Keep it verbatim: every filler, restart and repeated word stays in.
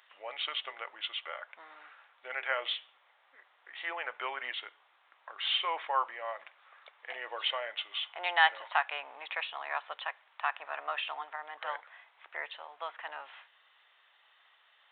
one system that we suspect. Mm. Then it has healing abilities that are so far beyond any of our sciences. And you're not you know. just talking nutritional, you're also check, talking about emotional, environmental, right. spiritual, those kind of